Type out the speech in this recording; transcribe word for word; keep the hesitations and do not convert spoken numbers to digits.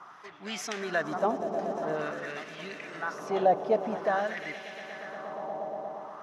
huit cent mille habitants. Euh, c'est la capitale des